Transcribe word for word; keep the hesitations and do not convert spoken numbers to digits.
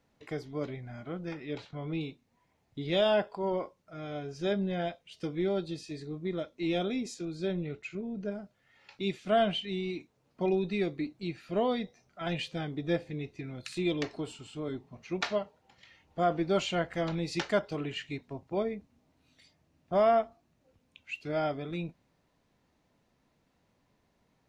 zbori narode, jer smo mi jako a, zemlja, što bi ođe se izgubila i Alisa u zemlju čuda, i Franš, i poludio bi i Freud, Einstein bi definitivno cijelu kosu svoju počupa, pa bi došao kao nizi katolički popoj, pa, što ja velim,